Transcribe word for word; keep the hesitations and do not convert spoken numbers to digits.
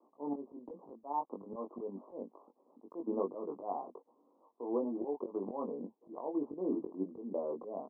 only he'd been to the back of the north wind since. There could be no doubt of that. For when he woke every morning, he always knew that he'd been there again.